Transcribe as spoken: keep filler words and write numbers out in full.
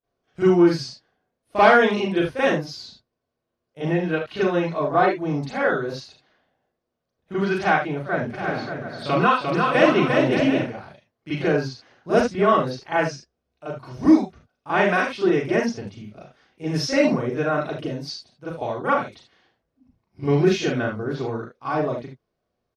who was firing in defense and ended up killing a right-wing terrorist who was attacking a friend. So I'm not, so I'm not defending that guy, because let's be honest, as a group, I am actually against Antifa in the same way that I'm against the far right. Militia members, or I like to